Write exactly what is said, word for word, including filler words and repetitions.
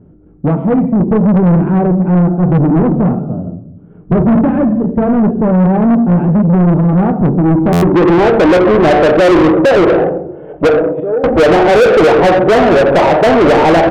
وحيث تجد المعارك على قدم وساق. وفي تعز كان للطيران العديد من الغارات وتنفذ الجريمات التي لا تزال مستمرة، ومعرفة وحزا وسعدا وعلى